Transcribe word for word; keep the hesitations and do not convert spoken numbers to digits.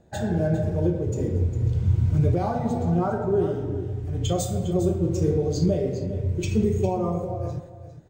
Then to the liquid table. When the values do not agree, an adjustment to the liquid table is made, which can be thought of as